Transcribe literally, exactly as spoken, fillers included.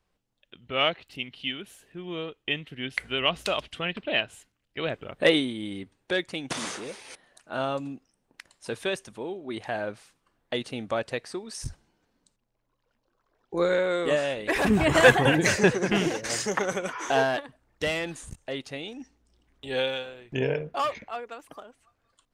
Berg Team Q's, who will introduce the roster of twenty-two players. Go ahead, Berg. Hey, Berg Team Q's here. Um, so first of all, we have eighteen Bitexels. Whoa! Yay! uh, Dan's eighteen. Yay! Yeah. Oh, oh, that was close.